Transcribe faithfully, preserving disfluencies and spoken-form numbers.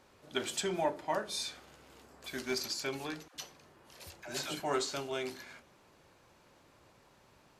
There's two more parts to this assembly. And this is for assembling